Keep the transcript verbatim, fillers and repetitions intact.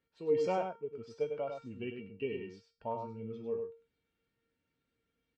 So he sat with a steadfastly vacant gaze, pausing in his work.